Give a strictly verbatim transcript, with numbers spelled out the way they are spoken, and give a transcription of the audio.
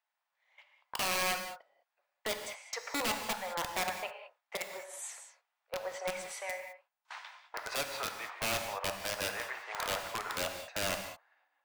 Um, but to pull off something like that, I think that it was it was necessary. It was absolutely vital, and I found out everything that I could about the town